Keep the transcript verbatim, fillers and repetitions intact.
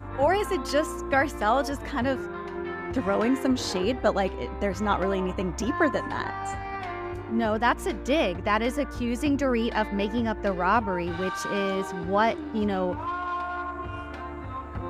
Or is it just Garcelle just kind of throwing some shade, but like it, there's not really anything deeper than that? No, that's a dig. That is accusing Dorit of making up the robbery, which is what, you know,